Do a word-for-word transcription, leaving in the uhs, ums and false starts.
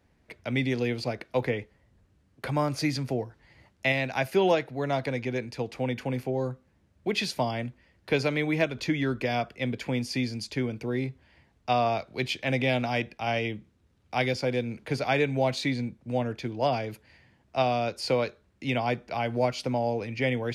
immediately it was like, okay, come on, season four. And I feel like we're not going to get it until twenty twenty-four, which is fine. Because, I mean, we had a two-year gap in between seasons two and three. Uh, which, and again, I I, I guess I didn't, because I didn't watch season one or two live. Uh, so, I, you know, I, I watched them all in January.